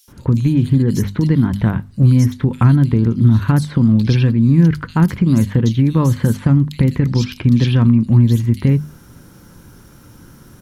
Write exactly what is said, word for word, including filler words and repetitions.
Oko dvije hiljade studenata u mjestu Annandale na Hudsonu u državi New York aktivno je sarađivao sa Sankt Peterburškim državnim univerzitetom